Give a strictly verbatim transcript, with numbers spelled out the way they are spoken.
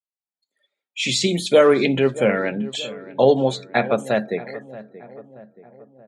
She seems very indifferent, almost apathetic.